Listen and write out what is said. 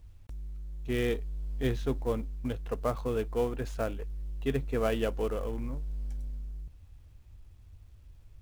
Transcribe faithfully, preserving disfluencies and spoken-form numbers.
Que eso con un estropajo de cobre sale. ¿Quieres que vaya por uno?